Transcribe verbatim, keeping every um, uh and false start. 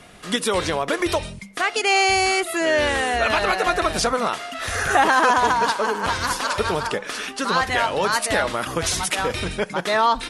月曜オリジンはベンビーとさきです。待って待って待って待って喋るな喋るなちょっと待ってけちょっと待ってけ落ち着けよお前落ち着け待てよ